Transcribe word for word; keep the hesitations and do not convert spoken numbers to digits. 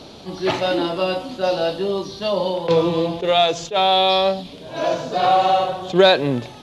Thrust, threatened.